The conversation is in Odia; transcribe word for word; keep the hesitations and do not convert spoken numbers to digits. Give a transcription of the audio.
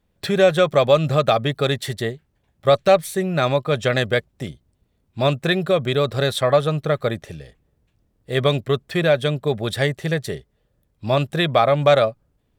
ପୃଥ୍ୱୀରାଜ ପ୍ରବନ୍ଧ ଦାବି କରିଛି ଯେ ପ୍ରତାପ ସିଂ ନାମକ ଜଣେ ବ୍ୟକ୍ତି ମନ୍ତ୍ରୀଙ୍କ ବିରୋଧରେ ଷଡ଼ଯନ୍ତ୍ର କରିଥିଲେ ଏବଂ ପୃଥ୍ୱୀରାଜଙ୍କୁ ବୁଝାଇଥିଲେ ଯେ ମନ୍ତ୍ରୀ ବାରମ୍ବାର